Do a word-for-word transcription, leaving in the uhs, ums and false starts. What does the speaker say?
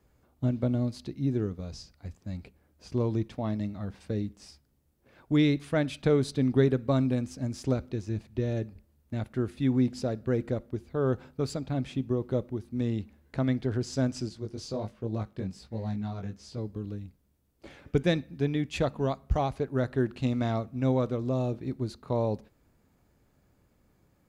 unbeknownst to either of us, I think, slowly twining our fates. We ate French toast in great abundance and slept as if dead. After a few weeks, I'd break up with her, though sometimes she broke up with me, coming to her senses with a soft reluctance while I nodded soberly. But then the new Chuck Prophet record came out, No Other Love, it was called.